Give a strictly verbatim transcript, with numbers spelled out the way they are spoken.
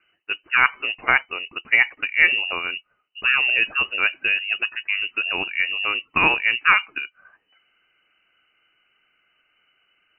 The top of Franklin protects the animals. Some is interested in the skins of those animals, all in toxins.